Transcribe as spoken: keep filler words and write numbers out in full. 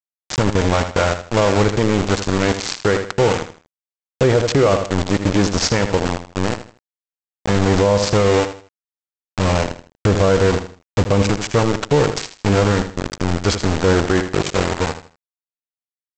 something like that. Well, what if you need just a nice straight chord? Well, you have two options. You can use the sample instrument, and we've also uh, provided a bunch of strummed chords in other instruments, and just in very briefly show you that.